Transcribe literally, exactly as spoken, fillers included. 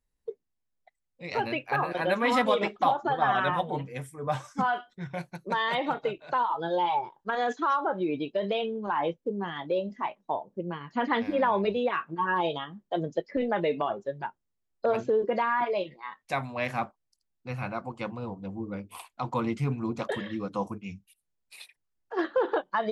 เอ้ย พอัอนนั้นติ๊กอันนั้นต็อกมัอันนจะชนั้นไม่ใช่เพราะ อบมีแบบโฆ TikTok หษณารือเปล่าอันนั้นเพราะไงปุ่ม F หรือเปล่า พอไม่พอติ๊กต็อกนั่นแหละมันจะชอบแบบอยู่ดีก็เด้งไลฟ์ขึ้นมาเด้งขายของขึ้นมาทั้งทั้งอ่ที่เราไม่ได้าอยากได้นะแต่มันจะขึ้นมาบ่อยๆจนแบบเออมันซื้อก็ได้อะไรอย่างเงี้ยจำไว้ครับในฐานะโปรแกรมเมอร์ผมจะพูดไว้อัลกอริทึมรู้จักคุณดีกว่าตัวคุณเอง อันนี้